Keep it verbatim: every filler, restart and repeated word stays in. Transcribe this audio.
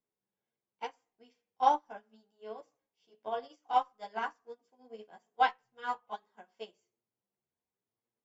As with all her videos, she polished off the last spoonful with a wide smile on her face.